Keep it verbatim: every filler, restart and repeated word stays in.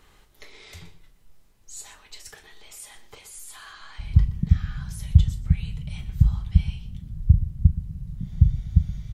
So we're just going to listen this side now, so just breathe in for me.